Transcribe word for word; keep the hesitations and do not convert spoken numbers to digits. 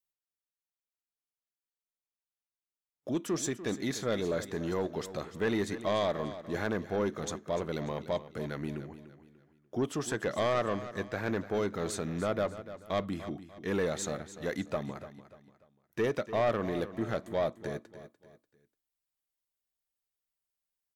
Kutsu sitten israelilaisten joukosta veljesi Aaron ja hänen poikansa palvelemaan pappeina minua. Kutsu sekä Aaron että hänen poikansa Nadab, Abihu, Eleasar ja Itamar. Teetä Aaronille pyhät vaatteet